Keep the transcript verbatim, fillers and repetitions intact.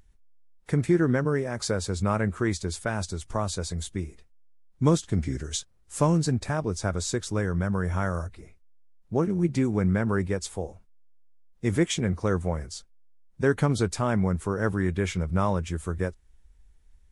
Computer memory access has not increased as fast as processing speed. Most computers, phones and tablets have a six-layer memory hierarchy. What do we do when memory gets full? Eviction and clairvoyance. There comes a time when for every addition of knowledge you forget